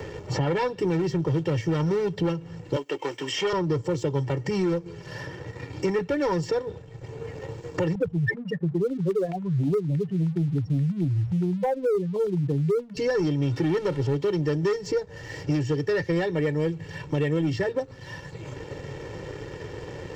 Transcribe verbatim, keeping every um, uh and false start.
Sabrán que me dice un concepto de ayuda mutua, de autoconstrucción, de esfuerzo compartido. En el plano avanzar, por ejemplo, consecuencias que tenemos, nosotros vamos viviendo, no es un imprescindible. Sin embargo, de la mano de la Intendencia y del Ministerio de Vivienda, por sobre todo la Intendencia, y de su secretaria general, María Noel, María Noel Villalba,